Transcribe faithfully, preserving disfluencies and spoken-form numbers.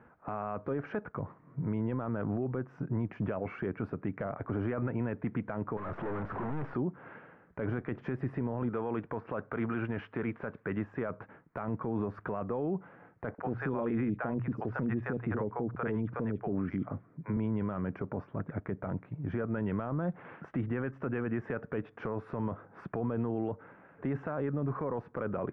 A to je všetko. My nemáme vôbec nič ďalšie, čo sa týka, akože žiadne iné typy tankov na Slovensku nie sú. Takže keď Česi si mohli dovoliť poslať približne štyridsať päťdesiat tankov zo skladov, tak posielali tanky z osemdesiatych rokov, ktoré nikto nepoužíva. My nemáme čo poslať, aké tanky. Žiadne nemáme. Z tých deväťstodeväťdesiatpäť, čo som spomenul, tie sa jednoducho rozpredali.